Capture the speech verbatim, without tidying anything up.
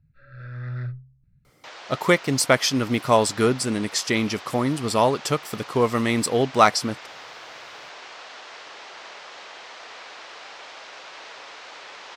A quick inspection of Mikal's goods and an exchange of coins was all it took for the Quavermain's old blacksmith.